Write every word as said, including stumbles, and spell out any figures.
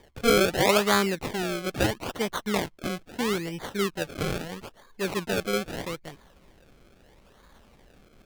Poured all around the tree with red stitched neck and plume and sleeper furs was a deadly serpent.